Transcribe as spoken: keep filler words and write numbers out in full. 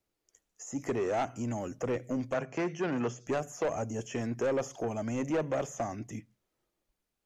Si crea, inoltre, un parcheggio nello spiazzo adiacente alla scuola media Barsanti.